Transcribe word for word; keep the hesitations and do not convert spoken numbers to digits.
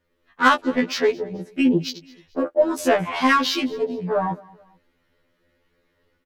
after her treatment was finished, but also how she'd lived her off